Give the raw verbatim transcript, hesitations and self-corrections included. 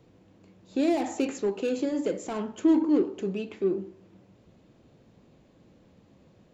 Here are six vocations that sound too good to be true.